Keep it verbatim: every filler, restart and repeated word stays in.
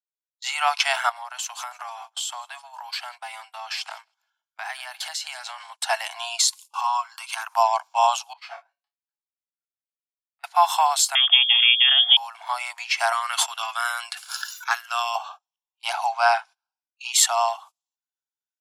زیرا که هماره سخن را ساده و روشن بیان داشتم و اگر کسی از آن مطلع نیست حال دگر بار بازگو شود. به پا خواستم علمهای بیکران خداوند، الله، یهوه، عیسی،